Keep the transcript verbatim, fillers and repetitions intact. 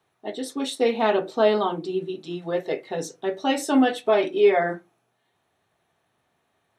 I just wish they had a play-along D V D with it, because I play so much by ear.